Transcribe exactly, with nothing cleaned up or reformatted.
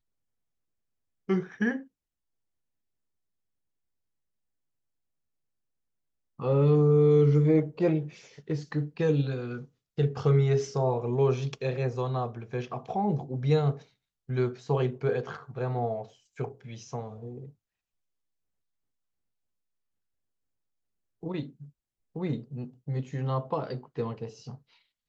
Ok. Euh, je vais. Quel, est-ce que quel, euh, quel premier sort logique et raisonnable vais-je apprendre? Ou bien le sort il peut être vraiment surpuissant? et- Oui, oui, m- mais tu n'as pas écouté ma question.